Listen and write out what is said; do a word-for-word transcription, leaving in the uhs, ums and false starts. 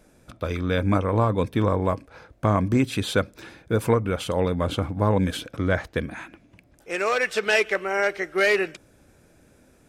tai Mar-a-Lagon tilalla Palm Beachissä Floridassa olevansa valmis lähtemään. In order to make America great